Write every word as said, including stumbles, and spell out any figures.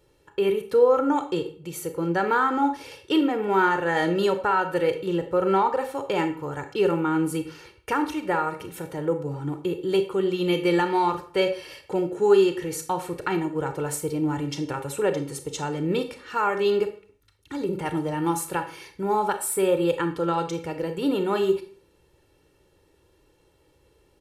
e ritorno e di seconda mano il memoir Mio padre il pornografo e ancora i romanzi Country Dark, Il fratello buono e Le colline della morte, con cui Chris Offutt ha inaugurato la serie noir incentrata sull'agente speciale Mick Harding. All'interno della nostra nuova serie antologica Gradini noi